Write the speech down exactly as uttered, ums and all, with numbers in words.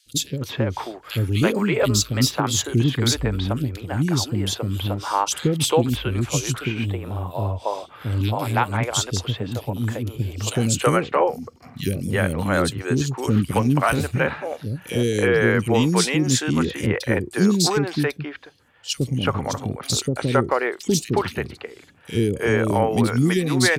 og til at kunne regulere dem, men samtidig beskytte dem, som vi mener er gavnlige, som, som har stor betydning for økosystemer og, og, og en lang række andre processer rundt omkring i processen. Så man står, ja, nu har jeg jo lige været til kurs på en brændende platform, øh, hvor på den ene side må sige, at øh, uden insektgifte, så kommer der hungersnød. Så går det fuldstændig galt. Øh, og med de nuværende